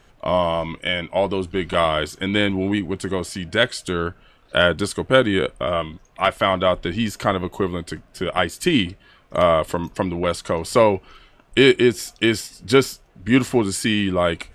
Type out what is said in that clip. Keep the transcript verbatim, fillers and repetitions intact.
um, and all those big guys. And then when we went to go see Dexter at Discopedia, um, I found out that he's kind of equivalent to, to Ice-T uh, from from the West Coast. So it, it's it's just beautiful to see, like,